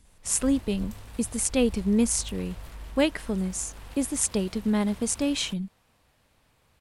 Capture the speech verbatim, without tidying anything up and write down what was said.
Sleeping is the state of mystery. Wakefulness is the state of manifestation.